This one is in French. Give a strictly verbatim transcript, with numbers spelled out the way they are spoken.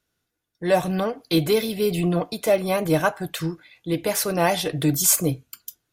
Leur nom est dérivé du nom italien des Rapetou, les personnages de Disney.